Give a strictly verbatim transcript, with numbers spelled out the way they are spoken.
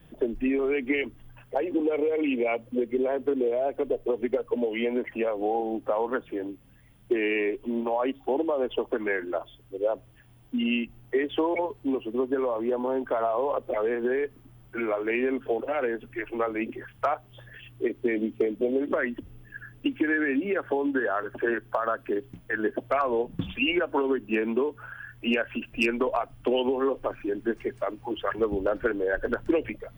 en el sentido de que hay una realidad de que las enfermedades catastróficas, como bien decía vos, Gustavo, recién, eh, no hay forma de sostenerlas, ¿verdad? Y eso nosotros ya lo habíamos encarado a través de la ley del FONARES, que es una ley que está este, vigente en el país y que debería fondearse para que el Estado siga proveyendo y asistiendo a todos los pacientes que están cursando alguna enfermedad catastrófica.